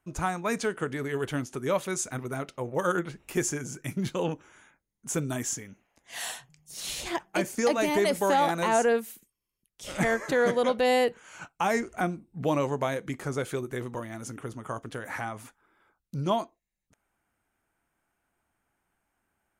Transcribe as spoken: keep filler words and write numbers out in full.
Some time later, Cordelia returns to the office and without a word kisses Angel. It's a nice scene. Yeah, I feel again, like David it Boreanaz felt out of character a little bit. I am won over by it because I feel that David Boreanaz and Charisma Carpenter have not